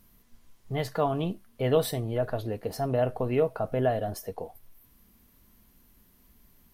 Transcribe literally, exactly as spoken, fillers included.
Neska honi edozein irakaslek esan beharko dio kapela eranzteko.